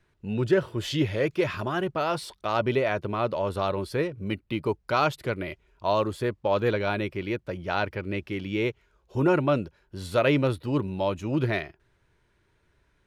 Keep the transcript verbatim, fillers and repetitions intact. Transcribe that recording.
مجھے خوشی ہے کہ ہمارے پاس قابل اعتماد اوزاروں سے مٹی کو کاشت کرنے اور اسے پودے لگانے کے لیے تیار کرنے کے لیے ہنر مند زرعی مزدور موجود ہیں۔